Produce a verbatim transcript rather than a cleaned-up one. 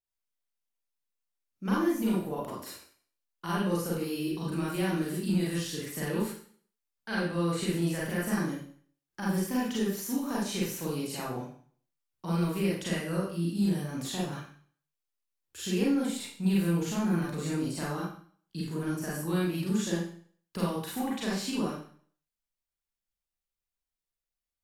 Mamy z nią kłopot. Albo sobie jej odmawiamy w imię wyższych celów, albo się w niej zatracamy. A wystarczy wsłuchać się w swoje ciało. Ono wie, czego i ile nam trzeba. Przyjemność niewymuszona na poziomie ciała i płynąca z głębi duszy to twórcza siła,